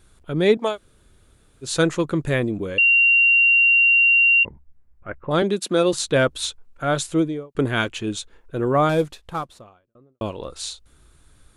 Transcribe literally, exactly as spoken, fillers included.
I made my the central companionway. I climbed its metal steps, passed through the open hatches, and arrived topside on the Nautilus.